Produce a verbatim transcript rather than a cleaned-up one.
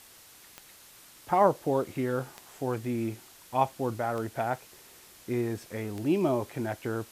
power port here for the off-board battery pack is a LEMO connector